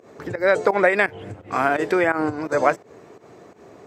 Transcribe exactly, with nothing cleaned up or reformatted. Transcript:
Kita gantung lain nah. Uh, itu yang saya bahas.